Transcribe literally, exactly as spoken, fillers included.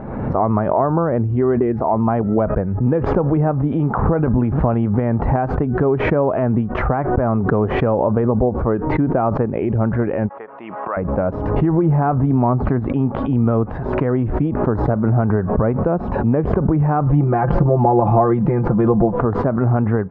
on my armor, and here it is on my weapon. Next up, we have the incredibly funny Fantastic Ghost Shell and the Trackbound Ghost Shell, available for two thousand eight hundred fifty Bright Dust. Here we have the Monsters Incorporated emote Scary Feet for seven hundred Bright Dust. Next up, we have the Maximal Malahari Dance, available for seven hundred